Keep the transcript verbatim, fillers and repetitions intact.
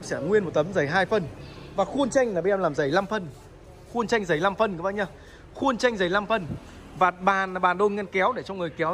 Sẽ nguyên một tấm giày hai phân. Và khuôn tranh là bên em làm giày năm phân. Khuôn tranh giày năm phân các bác nhá. Khuôn tranh giày năm phân. Và bàn là bàn đôn ngăn kéo để cho người kéo